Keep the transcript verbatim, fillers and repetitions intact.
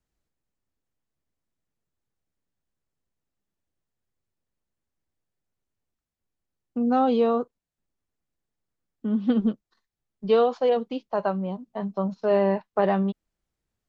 No, yo, yo soy autista también, entonces para mí